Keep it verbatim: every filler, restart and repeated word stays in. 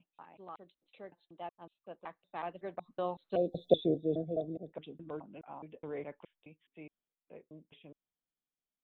for church that the fact that the good bill so the issues in the government the rate equity the